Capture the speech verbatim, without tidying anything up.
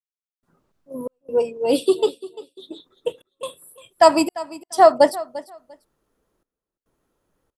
वही वही तभी तभी अच्छा बच बच बच